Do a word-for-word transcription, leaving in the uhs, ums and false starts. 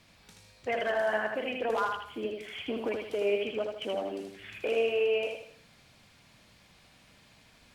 per, per ritrovarsi in queste situazioni. E